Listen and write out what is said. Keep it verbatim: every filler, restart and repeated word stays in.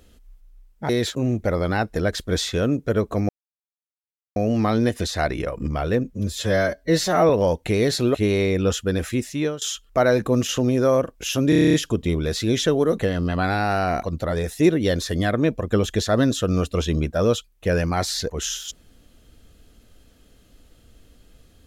Es un, perdonad la expresión, pero como un mal necesario, ¿vale? O sea, es algo que es lo que los beneficios para el consumidor son discutibles y estoy seguro que me van a contradecir y a enseñarme porque los que saben son nuestros invitados que además, pues...